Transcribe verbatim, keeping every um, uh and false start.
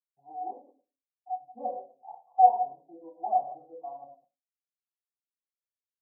would and did according to the word of the Most High.